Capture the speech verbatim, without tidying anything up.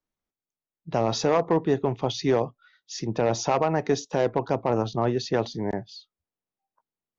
De la seva pròpia confessió, s'interessava en aquesta època per les noies i els diners.